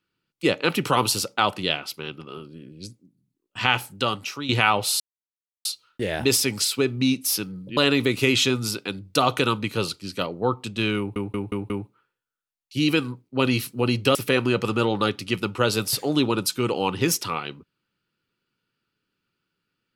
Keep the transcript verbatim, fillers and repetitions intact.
Yeah, empty promises out the ass, man. Half done treehouse. Yeah. Missing swim meets and planning vacations and ducking them because he's got work to do. He even, when he when he does the family up in the middle of the night to give them presents, only when it's good on his time.